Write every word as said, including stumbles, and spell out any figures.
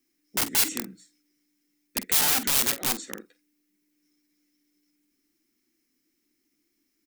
musicians, the cabin driver answered.